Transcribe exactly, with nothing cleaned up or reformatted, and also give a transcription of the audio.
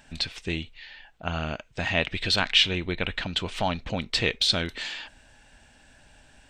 of the uh, the head, because actually we're going to come to a fine point tip. So